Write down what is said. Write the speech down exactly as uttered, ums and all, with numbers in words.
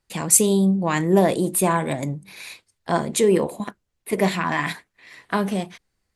调薪玩乐一家人，呃，就有画这个好啦。OK。